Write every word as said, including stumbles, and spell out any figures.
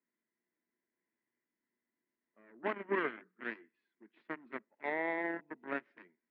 one word, grace, which sums up all the blessings